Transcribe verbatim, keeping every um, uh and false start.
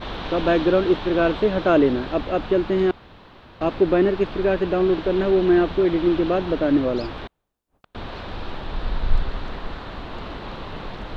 का बैकग्राउंड इस प्रकार से हटा लेना है। अब अब चलते हैं, आपको बैनर किस प्रकार से डाउनलोड करना है वो मैं आपको एडिटिंग के बाद बताने वाला हूँ।